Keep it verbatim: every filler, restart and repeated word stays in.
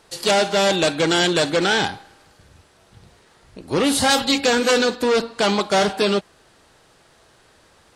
ਜਿਆਦਾ ਲੱਗਣਾ ਲੱਗਣਾ। ਗੁਰੂ ਸਾਹਿਬ ਜੀ ਕਹਿੰਦੇ ਨੇ ਤੂੰ ਇੱਕ ਕੰਮ ਕਰ, ਤੈਨੂੰ